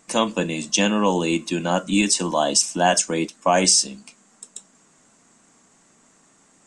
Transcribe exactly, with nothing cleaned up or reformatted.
Companies generally do not utilize flat-rate pricing.